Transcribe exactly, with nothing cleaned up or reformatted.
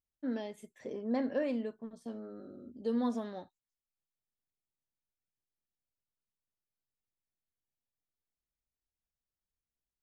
Mais c'est très... Même eux, ils le consomment de moins en moins.